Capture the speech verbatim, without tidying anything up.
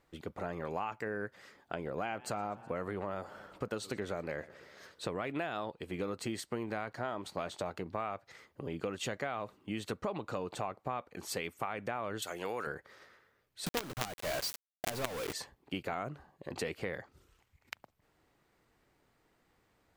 You can put it on your locker, on your laptop, wherever you want to put those stickers on there. So right now, if you go to teespring.com slash talkingpop, and when you go to check out, use the promo code TalkPop and save five dollars on your order. Support the podcast. As always, geek on and take care.